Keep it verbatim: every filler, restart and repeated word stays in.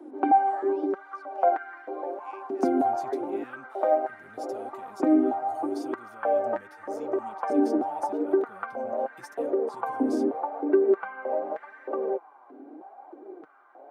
Ist er so groß.